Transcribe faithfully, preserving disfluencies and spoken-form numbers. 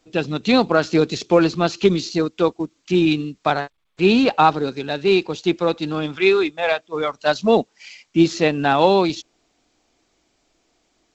το Νοτιό Προαστίο της πόλης μας και Μισθεοτόκου την Παρασκευή, αύριο δηλαδή, εικοστή πρώτη Νοεμβρίου, ημέρα του εορτασμού της ΝΑΟ